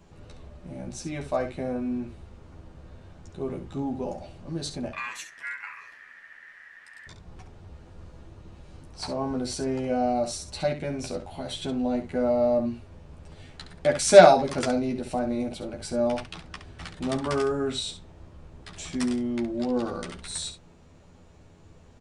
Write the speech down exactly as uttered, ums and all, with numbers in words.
and see if I can go to Google. I'm just going to So I'm going to say uh, type in a question like um, Excel, because I need to find the answer in Excel. Numbers to words.